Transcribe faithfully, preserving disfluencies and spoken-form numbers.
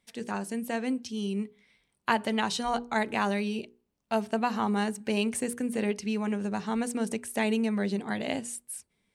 twenty seventeen, at the National Art Gallery of the Bahamas, Banks is considered to be one of the Bahamas' most exciting emergent artists.